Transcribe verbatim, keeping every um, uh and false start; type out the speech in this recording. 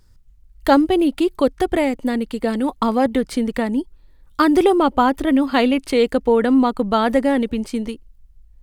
కంపెనీకి కొత్త ప్రయత్నానికి గాను అవార్డొచ్చింది కానీ అందులో మా పాత్రను హైలైట్ చేయకపోవడం మాకు బాధగా అనిపించింది.